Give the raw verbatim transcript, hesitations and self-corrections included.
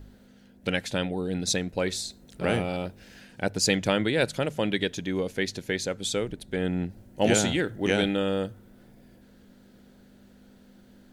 the next time we're in the same place right. uh, at the same time. But yeah, it's kind of fun to get to do a face-to-face episode. It's been almost yeah. a year. Would have yeah. been... Uh,